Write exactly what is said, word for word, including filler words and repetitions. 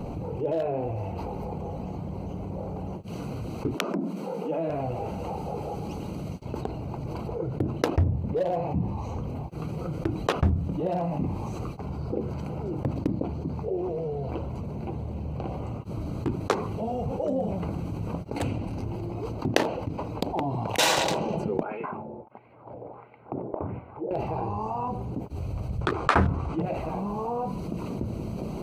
Yeah. Yeah. Yeah. Yeah. Oh. Oh. Oh. Oh. สวย Yeah. Yeah.